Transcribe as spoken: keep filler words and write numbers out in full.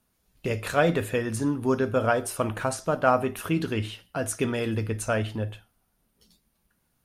Der Kreidefelsen wurde bereits von Caspar David Friedrich als Gemälde gezeichnet.